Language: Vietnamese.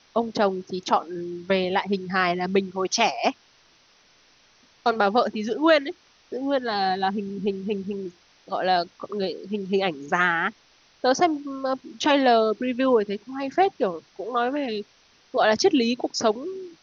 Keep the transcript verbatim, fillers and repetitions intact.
ông chồng thì chọn về lại hình hài là mình hồi trẻ, còn bà vợ thì giữ nguyên ấy, giữ nguyên là là hình hình hình hình gọi là người hình hình ảnh già. Tớ xem uh, trailer preview rồi thấy cũng hay phết, kiểu cũng nói về gọi là triết lý cuộc sống